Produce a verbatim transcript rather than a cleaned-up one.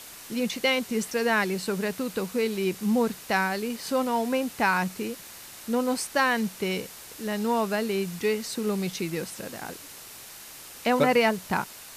Gli incidenti stradali, soprattutto quelli mortali, sono aumentati nonostante la nuova legge sull'omicidio stradale. È una realtà.